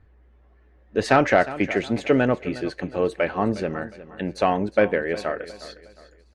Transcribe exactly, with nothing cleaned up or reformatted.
The soundtrack features instrumental pieces composed by Hans Zimmer and songs by various artists.